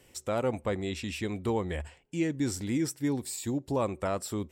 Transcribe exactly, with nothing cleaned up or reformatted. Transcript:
в старом помещичьем доме и обезлиствил всю плантацию